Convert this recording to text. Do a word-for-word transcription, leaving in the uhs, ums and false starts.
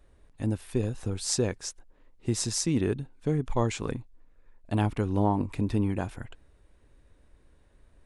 and the fifth or sixth he succeeded very partially, and after long continued effort.